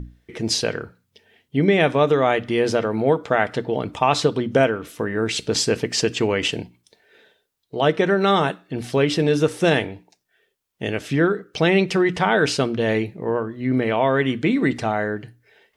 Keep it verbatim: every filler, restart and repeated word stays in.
to consider. You may have other ideas that are more practical and possibly better for your specific situation. Like it or not, inflation is a thing. And if you're planning to retire someday, or you may already be retired,